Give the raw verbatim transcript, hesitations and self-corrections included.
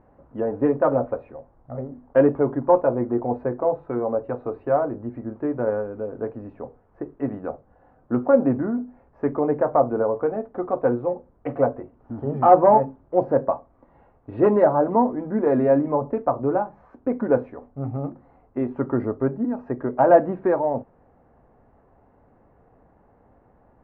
il y a une véritable inflation. Oui. Elle est préoccupante avec des conséquences en matière sociale et de difficultés d'acquisition. C'est évident. Le point de début, c'est qu'on est capable de les reconnaître que quand elles ont éclaté. Mmh. Avant, on ne sait pas. Généralement, une bulle, elle est alimentée par de la spéculation. Mmh. Et ce que je peux dire, c'est qu'à la différence